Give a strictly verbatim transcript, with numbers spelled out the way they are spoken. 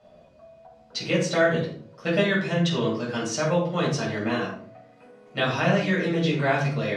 To get started, click on your pen tool and click on several points on your map. Now highlight your image and graphic layer